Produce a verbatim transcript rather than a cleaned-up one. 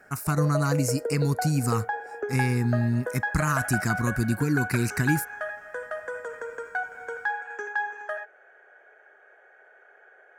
a fare un'analisi emotiva e, e pratica proprio di quello che il califfo